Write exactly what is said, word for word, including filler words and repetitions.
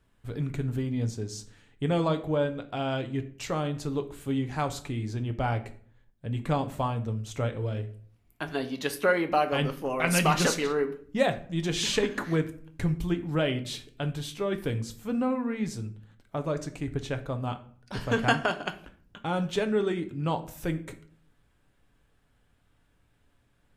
inconveniences. You know, like when uh, you're trying to look for your house keys in your bag and you can't find them straight away. And then you just throw your bag on and, the floor and, and smash just, up your room. Yeah, you just shake with complete rage and destroy things for no reason. I'd like to keep a check on that if I can. And generally not think